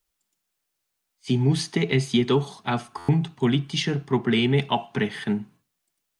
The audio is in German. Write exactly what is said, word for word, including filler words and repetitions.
Sie musste es jedoch aufgrund politischer Probleme abbrechen.